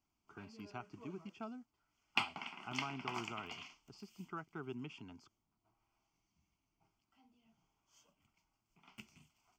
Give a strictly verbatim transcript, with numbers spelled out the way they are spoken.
currencies have to do with each other? Hi, I'm Ryan Del Rosario, Assistant Director of Admission and